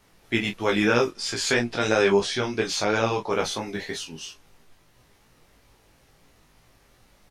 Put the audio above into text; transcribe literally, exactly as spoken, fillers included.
espiritualidad se centra en la devoción del Sagrado Corazón de Jesús.